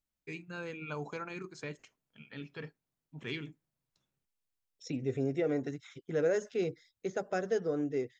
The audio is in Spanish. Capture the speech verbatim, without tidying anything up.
digna del agujero negro que se ha hecho en, en la historia. Increíble. Sí, definitivamente. Sí. Y la verdad es que esa parte donde